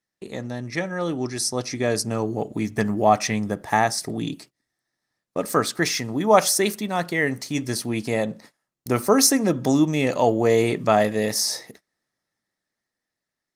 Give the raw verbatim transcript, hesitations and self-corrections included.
and then generally we'll just let you guys know what we've been watching the past week. But first, Christian, we watched Safety Not Guaranteed this weekend. The first thing that blew me away by this